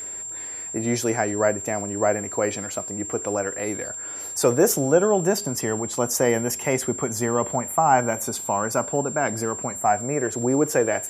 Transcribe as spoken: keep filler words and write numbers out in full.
It's usually how you write it down when you write an equation or something, you put the letter A there. So this literal distance here, which let's say in this case we put zero point five, that's as far as I pulled it back, zero point five meters, we would say that's